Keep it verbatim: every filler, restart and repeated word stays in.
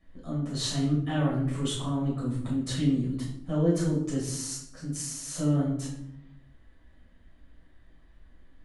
on the same errand Raskolnikov continued, a little disconcerted.